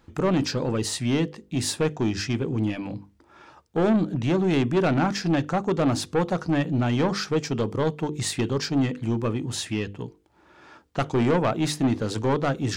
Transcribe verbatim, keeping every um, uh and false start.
proniče ovaj svijet i sve koji žive u njemu. On djeluje i bira načine kako da nas potakne na još veću dobrotu i svjedočenje ljubavi u svijetu. Tako i ova istinita zgoda iz